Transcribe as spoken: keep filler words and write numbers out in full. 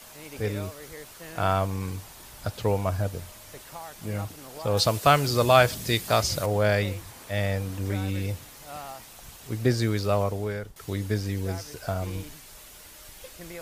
till um, a trauma happen. Yeah. So sometimes the life take us away, and we we busy with our work. We busy with um,